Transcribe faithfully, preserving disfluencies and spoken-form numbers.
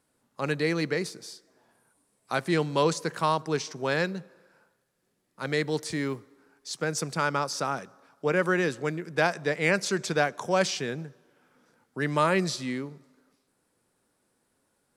on a daily basis. I feel most accomplished when I'm able to spend some time outside. Whatever it is, when that the answer to that question reminds you